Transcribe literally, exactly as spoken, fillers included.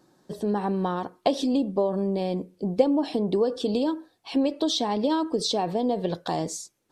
Ayt Meɛmar, Akli Buṛnan, Dda Muḥend Wakli, Ḥmiṭuc Ɛli akked Caɛban Abelqas.